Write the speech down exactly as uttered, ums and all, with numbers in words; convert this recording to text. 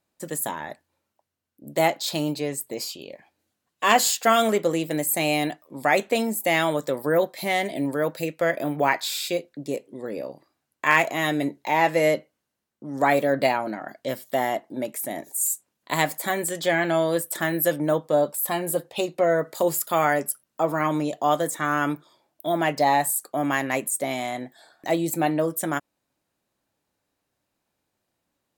to the side. That changes this year. I strongly believe in the saying, write things down with a real pen and real paper and watch shit get real. I am an avid writer downer, if that makes sense. I have tons of journals, tons of notebooks, tons of paper, postcards around me all the time, on my desk, on my nightstand. I use my notes in my